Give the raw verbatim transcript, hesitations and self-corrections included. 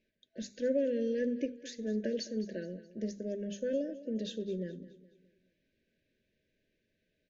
Es troba a l'Atlàntic occidental central: des de Veneçuela fins a Surinam.